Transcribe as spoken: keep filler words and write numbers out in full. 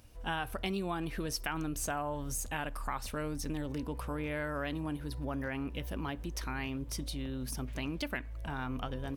Uh, for anyone who has found themselves at a crossroads in their legal career, or anyone who's wondering if it might be time to do something different um, other than